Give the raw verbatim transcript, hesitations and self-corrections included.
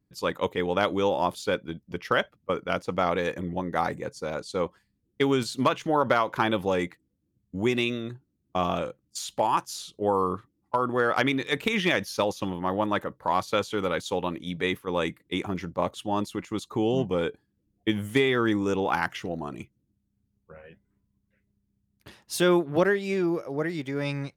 it's like, okay, well, that will offset the, the trip, but that's about it. And one guy gets that. So it was much more about kind of like winning uh, spots or hardware. I mean, occasionally I'd sell some of them. I won like a processor that I sold on eBay for like eight hundred bucks once, which was cool, but it, very little actual money. Right. So what are you what are you doing